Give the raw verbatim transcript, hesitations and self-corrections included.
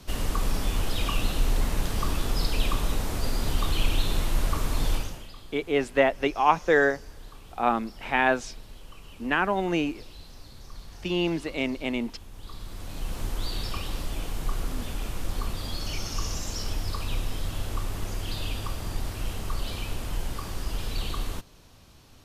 Is that the author um, has not only themes and, and in